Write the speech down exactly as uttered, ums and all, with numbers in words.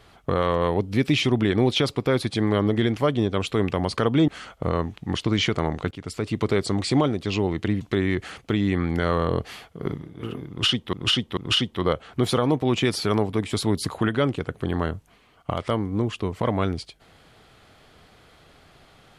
Вот две тысячи рублей. Ну, вот сейчас пытаются этим на Гелендвагене, там, что им там, оскорбление, что-то еще там, какие-то статьи пытаются максимально тяжелые при, при, при, э, шить, шить, шить туда. Но все равно, получается, все равно в итоге все сводится к хулиганке, я так понимаю. А там, ну что, формальность.